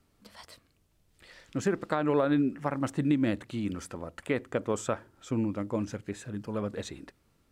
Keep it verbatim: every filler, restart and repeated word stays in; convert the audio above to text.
No Sirpa Kainuula, niin varmasti nimet kiinnostavat. Ketkä tuossa sunnuntain konsertissa niin tulevat esiin?